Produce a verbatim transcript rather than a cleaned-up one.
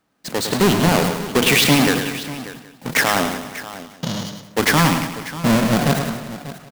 supposed to be. No. What's your standard? We're trying. We're trying.